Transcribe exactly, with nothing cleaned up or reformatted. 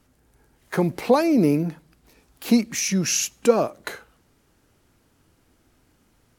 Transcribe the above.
Complaining keeps you stuck.